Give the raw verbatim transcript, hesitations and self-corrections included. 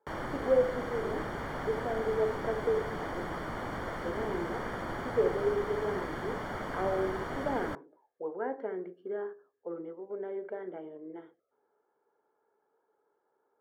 Awo Obusiraamu we bwatandikira olwo ne bubuna Uganda yonna.